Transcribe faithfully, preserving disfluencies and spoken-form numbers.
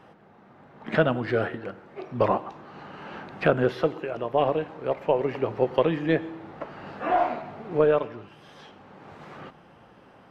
كان مجاهدا براء، كان يستلقي على ظهره ويرفع رجله فوق رجله ويرجز